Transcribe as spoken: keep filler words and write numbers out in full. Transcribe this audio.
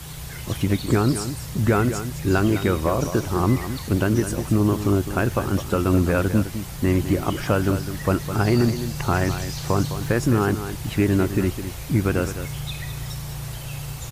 auf die wir ganz, ganz lange gewartet haben und dann jetzt auch nur noch so eine Teilveranstaltung werden, nämlich die Abschaltung von einem Teil von Fessenheim. Ich rede natürlich über das